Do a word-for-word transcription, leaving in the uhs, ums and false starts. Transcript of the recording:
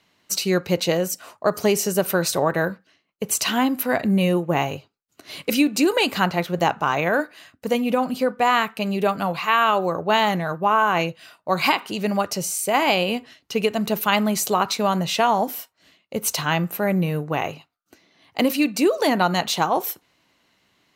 to your pitches or places a first order, it's time for a new way. If you do make contact with that buyer, but then you don't hear back and you don't know how or when or why, or heck, even what to say to get them to finally slot you on the shelf, it's time for a new way. And if you do land on that shelf,